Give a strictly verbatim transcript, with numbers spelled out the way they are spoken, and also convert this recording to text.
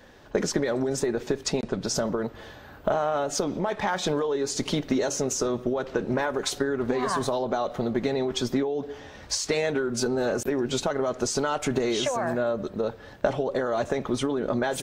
I think it's going to be on Wednesday the fifteenth of December. And, uh, so my passion really is to keep the essence of what the Maverick spirit of Vegas yeah. was all about from the beginning, which is the old standards, and the, as they were just talking about the Sinatra days sure. and uh, the, the, that whole era, I think was really a magic